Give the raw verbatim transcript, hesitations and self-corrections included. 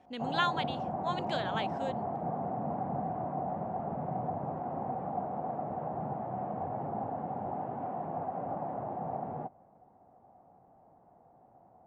ไหนมึงเล่ามาดิว่ามันเกิดอะไรขึ้น